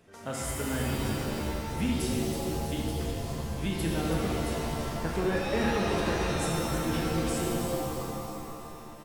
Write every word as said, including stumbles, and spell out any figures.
Остановить. Видите, видите, видите надо быть, которое эхо повторяется на протяжении всего.